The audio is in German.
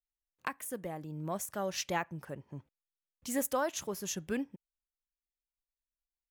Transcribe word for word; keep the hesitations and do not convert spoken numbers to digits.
Achse Berlin-Moskau stärken könnten. Dieses deutsch-russische Bündnis